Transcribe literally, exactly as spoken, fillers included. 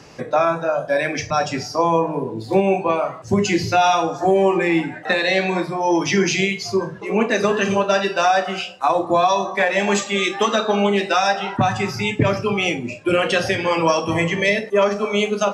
Teremos plate solo, zumba, futsal, vôlei, teremos o jiu-jitsu e muitas outras modalidades ao qual queremos que toda a comunidade participe aos domingos. Durante a semana o alto rendimento e aos domingos a